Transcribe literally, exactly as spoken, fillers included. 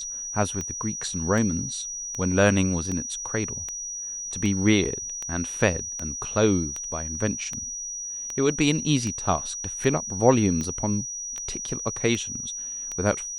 as with the Greeks and Romans, when learning was in its cradle, to be reared and fed and clothed by invention. It would be an easy task to fill up volumes upon particular occasions without